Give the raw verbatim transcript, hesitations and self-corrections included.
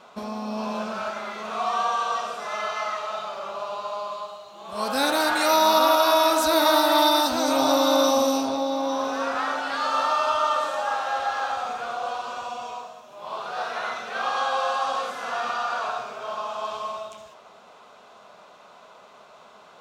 مادرم یا زهرا،